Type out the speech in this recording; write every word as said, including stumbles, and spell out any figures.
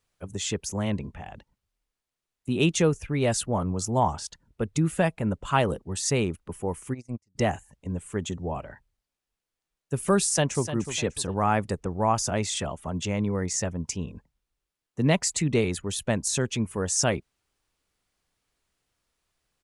of the ship's landing pad. The H O three S one was lost, but Dufek and the pilot were saved before freezing to death in the frigid water. The first Central, Central Group ships Central. arrived at the Ross Ice Shelf on January seventeenth. The next two days were spent searching for a site